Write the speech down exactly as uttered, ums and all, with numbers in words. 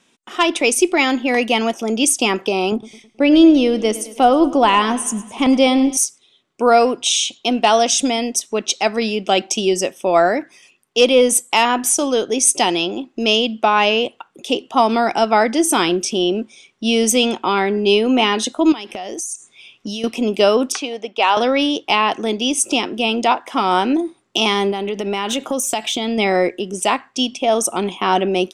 Hi, Tracy Brown here again with Lindy Stamp Gang, bringing you this faux glass pendant, brooch, embellishment, whichever you'd like to use it for. It is absolutely stunning, made by Kate Palmer of our design team using our new magical micas. You can go to the gallery at lindy stamp gang dot com, and under the magical section there are exact details on how to make